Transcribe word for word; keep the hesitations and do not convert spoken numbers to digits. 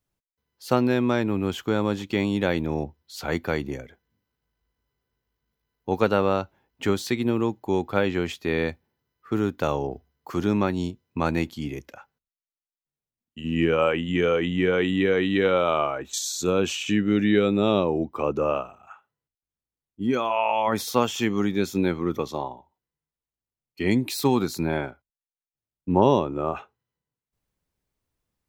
さんねんまえの野宿山事件以来の再会である。岡田は助手席のロックを解除して古田を車に招き入れた。いやいやいやいやいや、久しぶりやな、岡田。いやー、久しぶりですね、古田さん。元気そうですね。まあな。